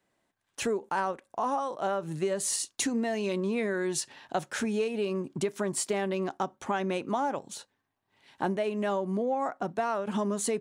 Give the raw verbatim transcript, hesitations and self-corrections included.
throughout all of this two million years of creating different standing up primate models. And they know more about Homo sapiens